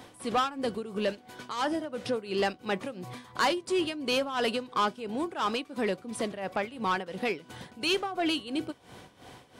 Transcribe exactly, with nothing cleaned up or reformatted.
சிவானந்த குருகுலம், ஆதரவற்றோர் இல்லம் மற்றும் ஐ D M தேவாலயம் ஆகிய மூன்று அமைப்புகளுக்கும் சென்ற பள்ளி மாணவர்கள் தீபாவளி இனிப்பு